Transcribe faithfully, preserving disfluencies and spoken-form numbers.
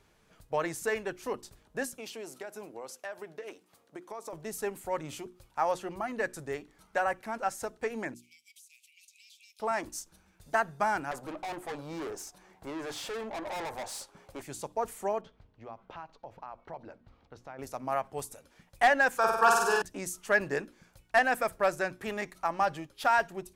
But he's saying the truth. This issue is getting worse every day. Because of this same fraud issue, I was reminded today that I can't accept payments from clients. That ban has been on for years. It is a shame on all of us. If you support fraud, you are part of our problem. The stylist Amara posted. N F F president is trending. N F F President Pinnick Amaju charged with